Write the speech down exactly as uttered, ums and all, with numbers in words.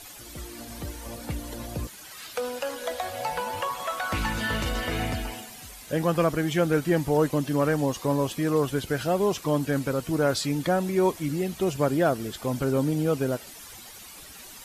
En cuanto a la previsión del tiempo, hoy continuaremos con los cielos despejados, con temperaturas sin cambio y vientos variables, con predominio de la